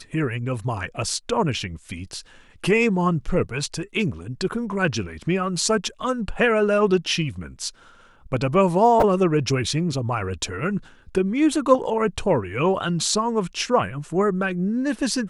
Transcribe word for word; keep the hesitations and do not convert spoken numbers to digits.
hearing of my astonishing feats, came on purpose to England to congratulate me on such unparalleled achievements. But above all other rejoicings on my return, the musical oratorio and song of triumph were magnificent